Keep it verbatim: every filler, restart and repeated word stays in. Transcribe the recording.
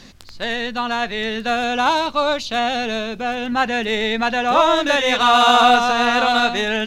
C'est dans la ville de La Rochelle, belle Madeleine, Madelon de Lira. C'est dans la ville